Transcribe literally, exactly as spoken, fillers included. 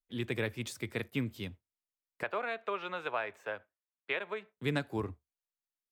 литографической картинки, которая тоже называется «Первый винокур».